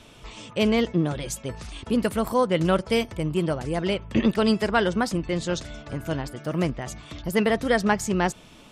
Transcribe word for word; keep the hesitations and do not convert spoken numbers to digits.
en el noreste. Viento flojo del norte, tendiendo a variable, con intervalos más intensos en zonas de tormentas. Las temperaturas máximas